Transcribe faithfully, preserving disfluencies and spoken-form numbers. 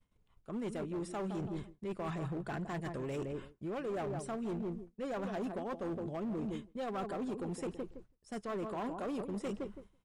咁你就要修憲，呢個係好簡單嘅道理。如果你又唔修憲，你又喺嗰度曖昧，你又話九二共識，實在嚟講，九二共識